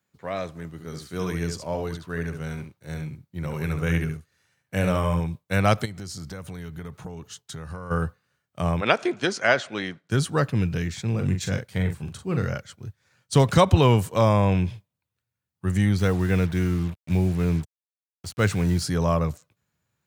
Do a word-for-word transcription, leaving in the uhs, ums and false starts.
surprised me because Philly is always creative and, and you know, innovative. And um and I think this is definitely a good approach to her. Um, and I think this actually, this recommendation, let me check, came from Twitter actually. So a couple of um, reviews that we're going to do moving, especially when you see a lot of